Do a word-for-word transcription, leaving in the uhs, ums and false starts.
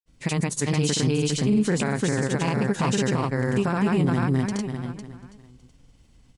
transportation, infrastructure, agriculture, environment.